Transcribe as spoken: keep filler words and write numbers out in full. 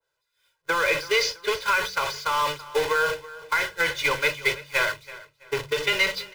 There exist two types of sums over hypergeometric terms: the definite